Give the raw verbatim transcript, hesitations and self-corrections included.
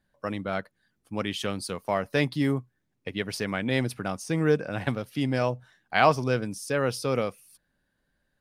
running back from what he's shown so far. Thank you. If you ever say my name, it's pronounced Singrid, and I am a female. I also live in Sarasota,